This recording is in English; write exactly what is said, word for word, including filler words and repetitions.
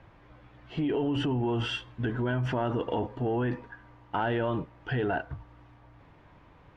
He also was the grandfather of poet Ion Pillat.